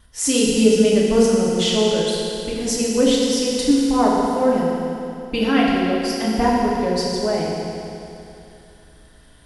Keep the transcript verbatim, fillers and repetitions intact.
See, he has made a bosom of his shoulders, because he wished to see too far before him. Behind he looks, and backward goes his way.